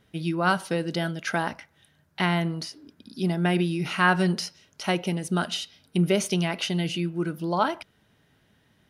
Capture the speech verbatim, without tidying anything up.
you are further down the track and, you know, maybe you haven't taken as much investing action as you would have liked.